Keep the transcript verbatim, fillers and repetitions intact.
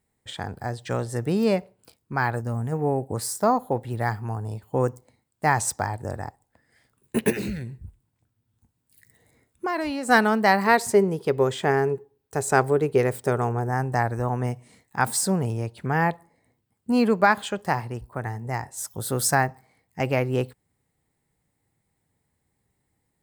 از جاذبه مردانه و گستاخ و بیرحمانه خود دست بردارد. برای زنان در هر سنی که باشند تصور گرفتار آمدن در دام افسون یک مرد نیرو بخش و تحریک کننده است، خصوصا اگر یک